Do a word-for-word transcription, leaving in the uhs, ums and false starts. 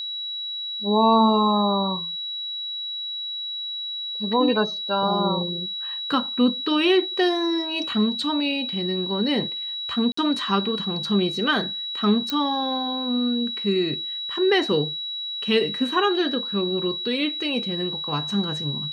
와, 그, 대박이다, 진짜. 어, 그러니까 로또 일 등이 당첨이 되는 거는 당첨자도 당첨이지만 당첨 그 판매소 걔- 그 사람들도 결국 로또 일 등이 되는 것과 마찬가지인 것 같아요.